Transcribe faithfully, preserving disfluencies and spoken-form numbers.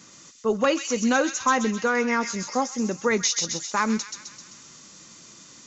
but wasted no time in going out and crossing the bridge to the sand.